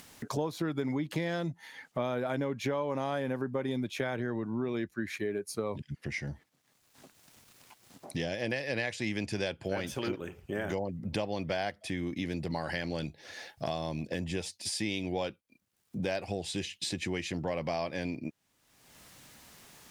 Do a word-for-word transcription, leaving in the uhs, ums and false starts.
closer than we can. Uh, I know Joe and I and everybody in the chat here would really appreciate it. So for sure. Yeah, and and actually, even to that point, absolutely, yeah. Going doubling back to even Damar Hamlin, um, and just seeing what that whole situation brought about, and